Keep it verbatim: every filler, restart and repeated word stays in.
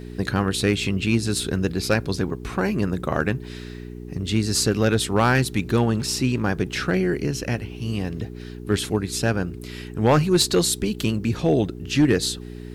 In the conversation, Jesus and the disciples, they were praying in the garden, and Jesus said, "Let us rise, be going, see, my betrayer is at hand." Verse forty-seven, "And while he was still speaking, behold, Judas,